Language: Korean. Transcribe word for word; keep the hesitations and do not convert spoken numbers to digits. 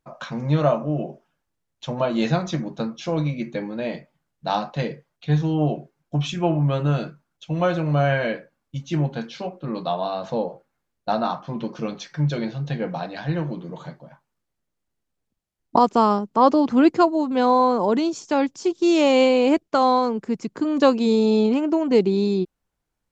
강렬하고 정말 예상치 못한 추억이기 때문에 나한테 계속 곱씹어 보면은 정말 정말 잊지 못할 추억들로 남아서 나는 앞으로도 그런 즉흥적인 선택을 많이 하려고 노력할 거야. 맞아. 나도 돌이켜보면 어린 시절 치기에 했던 그 즉흥적인 행동들이